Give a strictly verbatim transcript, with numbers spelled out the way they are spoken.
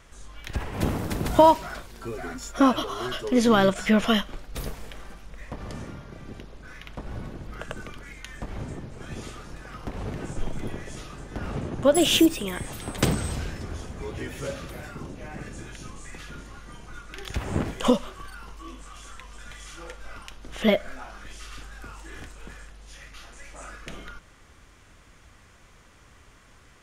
Oh! Oh! This is why I love the purifier. What are they shooting at? Oh! Flip.